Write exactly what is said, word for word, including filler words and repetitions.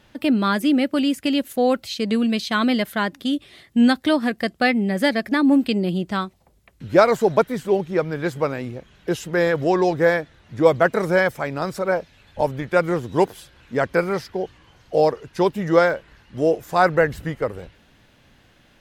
कि माजी में पुलिस के लिए फोर्थ शेड्यूल में शामिल अफराद की नकलो हरकत पर नजर रखना मुमकिन नहीं था। ग्यारह सौ बत्तीस लोगों की हमने लिस्ट बनाई है। इसमें वो लोग हैं जो अबेटर्स हैं, फाइनेंसर है ऑफ द टेररिस्ट ग्रुप्स या टेररिस्ट को, और चौथी जो है वो फायर ब्रांड स्पीकर हैं।